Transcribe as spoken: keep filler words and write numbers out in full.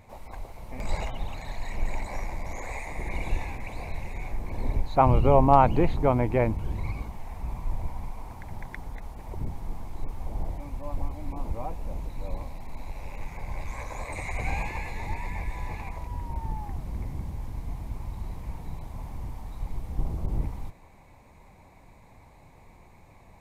Sounds as though my dish gone again.